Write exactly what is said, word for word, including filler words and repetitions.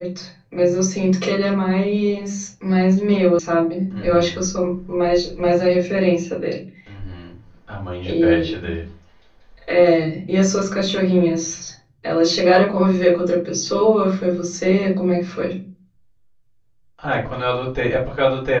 Mas eu sinto que ele é mais, mais meu, sabe? Eu acho que eu Uhum. sou mais, mais a referência dele. Uhum. A mãe de pet E, dele. é, e as suas cachorrinhas? Elas chegaram a conviver com outra pessoa? Foi você? Como é que foi? Ah, quando eu adotei. É porque eu adotei